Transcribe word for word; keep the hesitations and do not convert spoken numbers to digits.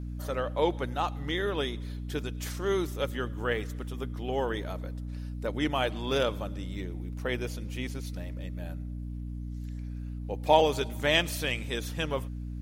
that are open not merely to the truth of your grace, but to the glory of it, that we might live unto you. We pray this in Jesus' name, amen. Well, Paul is advancing his hymn of